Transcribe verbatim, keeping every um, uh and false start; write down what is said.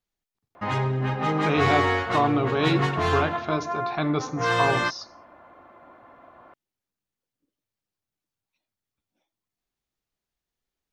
They had gone away to breakfast at Henderson's house.